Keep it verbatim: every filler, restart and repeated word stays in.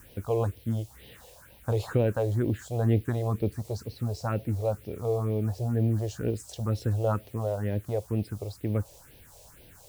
jako lehký, rychle, takže už na některý motocykly z osmdesátých let uh, nemůžeš třeba sehnat na nějaký Japonce prostě